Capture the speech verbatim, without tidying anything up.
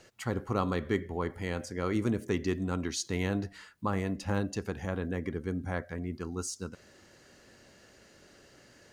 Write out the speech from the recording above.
try to put on my big boy pants and go, even if they didn't understand my intent, if it had a negative impact, I need to listen to them.